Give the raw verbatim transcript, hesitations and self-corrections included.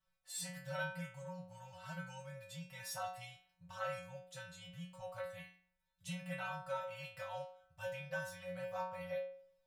سکھ دھرم کے گرو گرو ہر گوبند جی کے ساتھی بھائی روپ چند جی بھی کھوکھر تھے، جن کے نام کا ایک گاؤں بھٹنڈا ضلع میں واقع ہے۔